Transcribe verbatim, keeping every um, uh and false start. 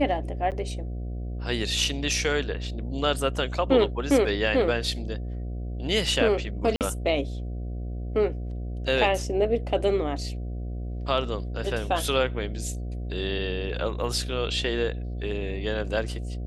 herhalde kardeşim. Hayır şimdi şöyle. Şimdi bunlar zaten kablolu hı, polis hı, bey. Yani hı. ben şimdi niye şey hı, yapayım burada? Polis bey. Hı. Evet. Karşında bir kadın var. Pardon efendim, lütfen. Kusura bakmayın biz e, alışkın o şeyle e, genelde erkek